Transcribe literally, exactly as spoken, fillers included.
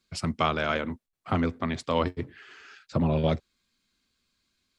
päälle ja ajanut Hamiltonista ohi samalla lailla